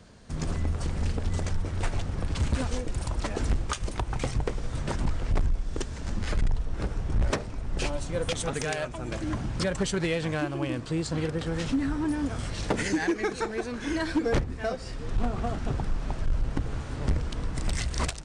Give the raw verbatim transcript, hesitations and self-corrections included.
You got a picture with the guy on Sunday. You got a picture with the Asian guy on the way in. Please, can I get a picture with you? No, no, no. Are you mad at me for some reason? No. No.